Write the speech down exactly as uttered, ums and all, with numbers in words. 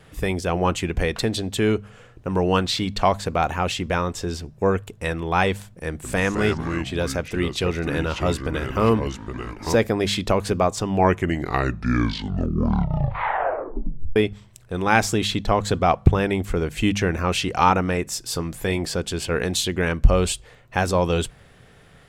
things I want you to pay attention to. Number one, she talks about how she balances work and life and family. family. She does have three does children have three and a husband, and at, home. husband at home. Secondly, she talks about some marketing ideas in the world. And lastly, she talks about planning for the future and how she automates some things such as her Instagram post, has all those